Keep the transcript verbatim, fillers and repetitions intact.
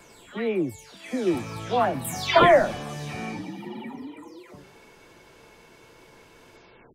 Three, two, one, fire!